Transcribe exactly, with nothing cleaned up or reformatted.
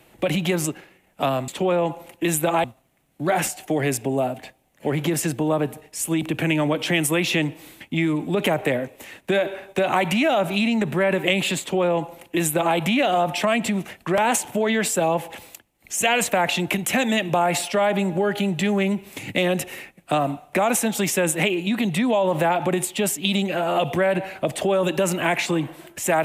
But he gives um, toil is the rest for his beloved, or he gives his beloved sleep, depending on what translation you look at there. The, the idea of eating the bread of anxious toil is the idea of trying to grasp for yourself satisfaction, contentment by striving, working, doing. And um, God essentially says, hey, you can do all of that, but it's just eating a, a bread of toil that doesn't actually satisfy.